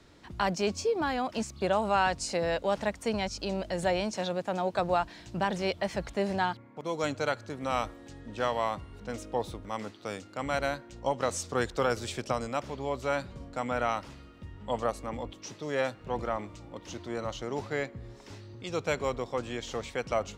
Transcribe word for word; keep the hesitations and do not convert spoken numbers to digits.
A dzieci mają inspirować, uatrakcyjniać im zajęcia, żeby ta nauka była bardziej efektywna. Podłoga interaktywna działa w ten sposób. Mamy tutaj kamerę, obraz z projektora jest wyświetlany na podłodze, kamera obraz nam odczytuje, program odczytuje nasze ruchy i do tego dochodzi jeszcze oświetlacz